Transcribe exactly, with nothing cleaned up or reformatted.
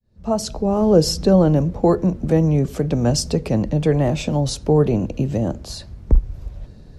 Pascual is still an important venue for domestic and international sporting events.